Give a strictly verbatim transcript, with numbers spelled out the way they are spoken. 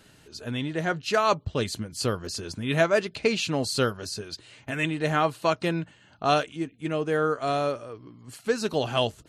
And they need to have job placement services. And they need to have educational services. And they need to have fucking, uh, you, you know, their uh, physical health